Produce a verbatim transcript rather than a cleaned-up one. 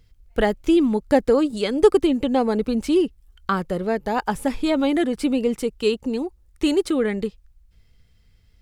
ప్రతి ముక్కతో ఎందుకు తింటున్నాం అనిపించి, ఆ తర్వాత అసహ్యమైన రుచి మిగిల్చే కేక్ను తిని చూడండి.